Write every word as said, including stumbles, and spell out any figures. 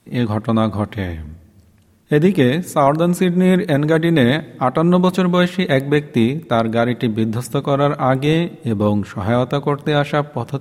এ ঘটনা ঘটে। এদিকে সাউদার্ন সিডনির এনগাডিনে আটান্ন বছর বয়সী এক ব্যক্তি তার গাড়িটি বিধ্বস্ত করার আগে এবং সহায়তা করতে আসা পথ